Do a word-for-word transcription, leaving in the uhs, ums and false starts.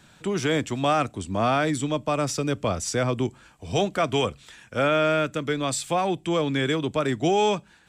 Gente, o Marcos, mais uma para a Sanepar, Serra do Roncador. Uh, também no asfalto é o Nereu do Parigô.